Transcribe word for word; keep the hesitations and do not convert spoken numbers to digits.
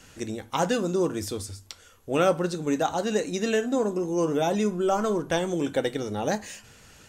அது வந்து ஒரு ரிசோர்ஸஸ் உங்களால் பிடிச்சிக்க முடியுதா அதில் இதிலேருந்து உங்களுக்கு ஒரு வேல்யூபுளான ஒரு டைம் உங்களுக்கு கிடைக்கிறதுனால